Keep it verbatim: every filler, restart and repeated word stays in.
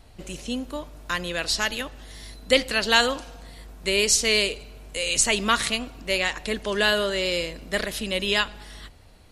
veinticinco aniversario del traslado de ese, esa imagen de aquel poblado de, de refinería